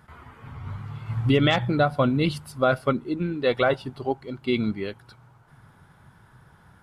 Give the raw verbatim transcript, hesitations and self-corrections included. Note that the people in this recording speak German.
Wir merken davon nichts, weil von innen der gleiche Druck entgegenwirkt.